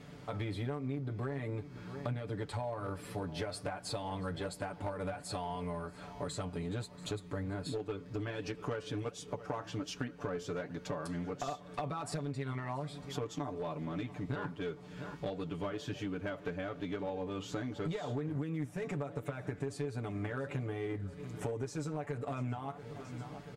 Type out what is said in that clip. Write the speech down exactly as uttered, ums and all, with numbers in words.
Because you don't need to bring another guitar for just that song or just that part of that song or or something. You just just bring this. Well, the the magic question: what's approximate street price of that guitar? I mean, what's uh, about seventeen hundred dollars? So it's not a lot of money compared no. to all the devices you would have to have to get all of those things. That's yeah, when when you think about the fact that this is an American-made full, this isn't like a, a knock.